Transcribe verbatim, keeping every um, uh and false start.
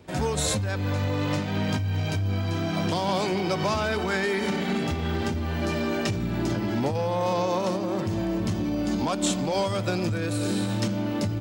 Full step along the byway, and more, much more than this.